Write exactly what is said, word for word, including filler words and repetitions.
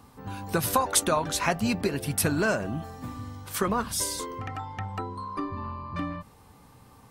The fox dogs had the ability to learn from us.